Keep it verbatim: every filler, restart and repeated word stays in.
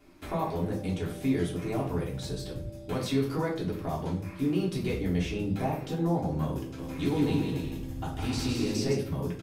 problem that interferes with the operating system. Once you have corrected the problem, you need to get your machine back to normal mode. You will need a P C in safe mode,